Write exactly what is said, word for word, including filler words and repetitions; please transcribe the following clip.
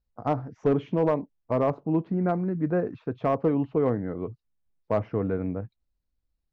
Ah, sarışın olan Aras Bulut İynemli bir de işte Çağatay Ulusoy oynuyordu başrollerinde.